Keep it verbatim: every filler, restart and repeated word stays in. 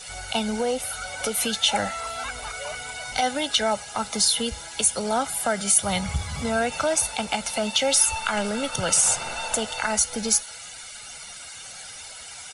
and waste the future. Every drop of the sweet is love for this land. Miracles and adventures are limitless. Take us to this